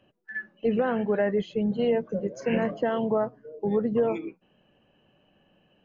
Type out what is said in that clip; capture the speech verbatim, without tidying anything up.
ivangura rishingiye ku gitsina cyangwa uburyo